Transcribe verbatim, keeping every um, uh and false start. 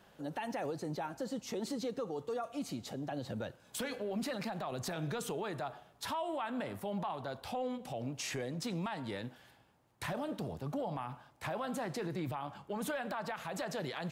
可能单价也会增加，这是全世界各国都要一起承担的成本。所以我们现在看到了整个所谓的超完美风暴的通膨全境蔓延，台湾躲得过吗？台湾在这个地方，我们虽然大家还在这里安全。